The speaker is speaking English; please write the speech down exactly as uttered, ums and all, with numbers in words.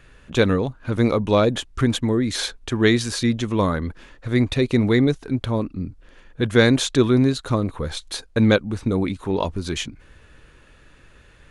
General, having obliged Prince Maurice to raise the siege of Lyme, having taken Weymouth and Taunton, advanced still in his conquests, and met with no equal opposition.